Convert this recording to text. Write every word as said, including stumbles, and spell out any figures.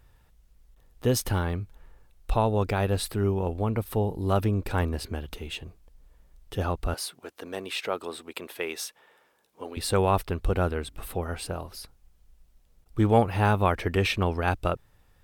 This time, Paul will guide us through a wonderful loving kindness meditation to help us with the many struggles we can face when we so often put others before ourselves. We won't have our traditional wrap-up